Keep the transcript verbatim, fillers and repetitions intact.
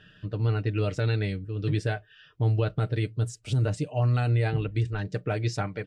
teman nanti di luar sana nih untuk bisa membuat materi presentasi online yang lebih nancep lagi sampai